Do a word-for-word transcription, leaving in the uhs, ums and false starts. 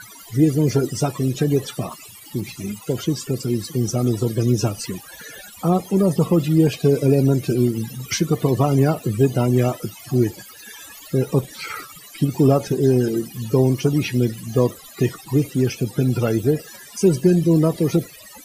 wiedzą, że zakończenie trwa później. To wszystko, co jest związane z organizacją. A u nas dochodzi jeszcze element przygotowania, wydania płyt. Od kilku lat dołączyliśmy do tych płyt jeszcze pendrive'y, ze względu na to, że